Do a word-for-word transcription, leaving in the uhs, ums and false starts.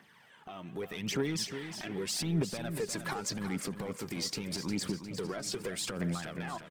Um, with injuries, and we're seeing the benefits of continuity for both of these teams, at least with the rest of their starting lineup now.